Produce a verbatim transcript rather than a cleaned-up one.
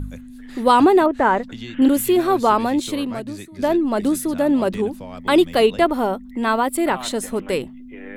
वामन अवतार नृसिंह वामन श्री मधुसूदन मधुसूदन मधू आणि कैटभ नावाचे राक्षस होते.